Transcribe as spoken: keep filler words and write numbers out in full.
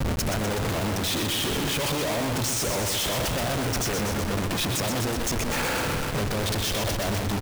Das ist schon ein bisschen anders als Stadt Bern, das sehen wir in der politischen Zusammensetzung. Und da ist die Stadt Bern